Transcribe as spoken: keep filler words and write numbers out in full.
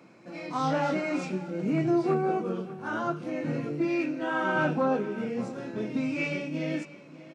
All that is in the world, how can it be not what it is when being is?